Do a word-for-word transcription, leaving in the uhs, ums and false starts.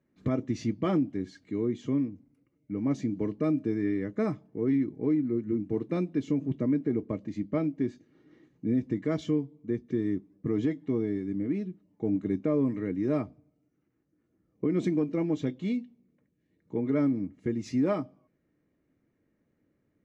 participantes, que hoy son lo más importante de acá. Hoy, hoy lo, lo importante son justamente los participantes, en este caso, de este proyecto de, de MEVIR, concretado en realidad. Hoy nos encontramos aquí con gran felicidad,